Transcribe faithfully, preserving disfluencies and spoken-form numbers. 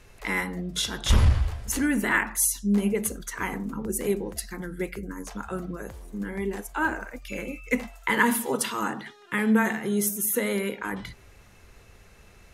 And cha-cha. Through that negative time, I was able to kind of recognize my own worth, and I realized, oh, okay. And I fought hard. I remember I used to say I'd